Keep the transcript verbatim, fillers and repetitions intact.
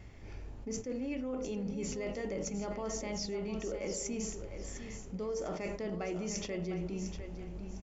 Mister Lee wrote in his letter that Singapore stands ready to assist those affected by this tragedy.